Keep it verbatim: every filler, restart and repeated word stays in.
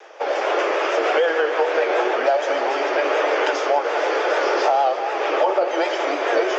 Very, very cool thing. We actually released it this morning. Um, what about U H V?